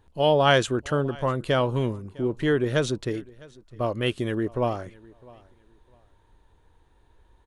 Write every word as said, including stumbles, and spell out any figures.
All eyes were turned upon Calhoun, who appeared to hesitate about making a reply.